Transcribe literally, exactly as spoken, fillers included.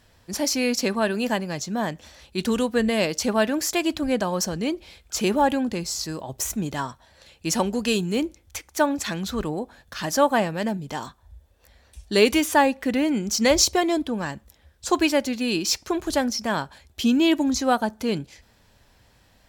사실 재활용이 가능하지만 이 도로변에 재활용 쓰레기통에 넣어서는 재활용될 수 없습니다. 이 전국에 있는 특정 장소로 가져가야만 합니다. 레드사이클은 지난 십여 년 동안 소비자들이 식품 포장지나 비닐봉지와 같은